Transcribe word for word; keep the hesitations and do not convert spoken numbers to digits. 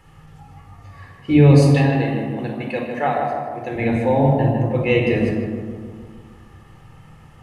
He was standing on a pickup truck with a megaphone and propagated.